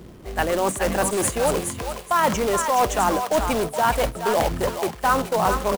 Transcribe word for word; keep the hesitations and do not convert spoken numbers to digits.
dalle nostre trasmissioni, pagine social ottimizzate, blog e tanto altro